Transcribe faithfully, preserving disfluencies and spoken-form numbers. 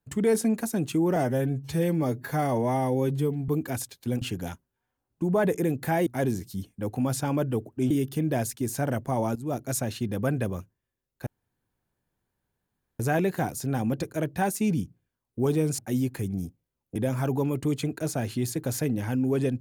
Su dai sun kasance wuraren taimakawa wajen bunƙasa tattalin shiga, duba da irin kayan arziki da kuma samar da kuɗin da suke sarrafawa zuwa ƙasashe daban-daban. Kazalika suna matuƙar tasiri wajen ayyukan yi, idan har gwamnatocin ƙasashe suka sanya hannu wajen